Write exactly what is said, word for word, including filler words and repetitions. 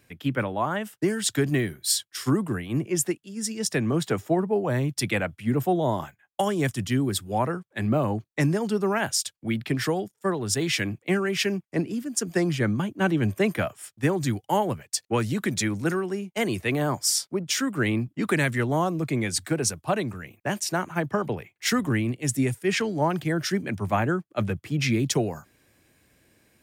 To keep it alive, there's good news. TruGreen is the easiest and most affordable way to get a beautiful lawn. All you have to do is water and mow, and they'll do the rest. Weed control, fertilization, aeration, and even some things you might not even think of. They'll do all of it, while you can do literally anything else. With TruGreen, you can have your lawn looking as good as a putting green. That's not hyperbole. TruGreen is the official lawn care treatment provider of the P G A Tour.